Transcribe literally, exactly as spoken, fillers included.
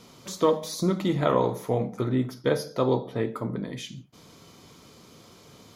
Shortstop Snooky Harrell formed the league's best double-play combination.